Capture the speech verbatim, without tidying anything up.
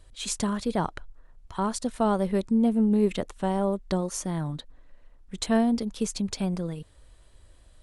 She started up, past her father who had never moved at the veiled, dull sound, returned and kissed him tenderly.